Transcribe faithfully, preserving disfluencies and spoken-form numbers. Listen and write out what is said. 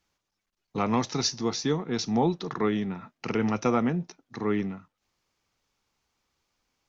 La nostra situació és molt roïna, rematadament roïna.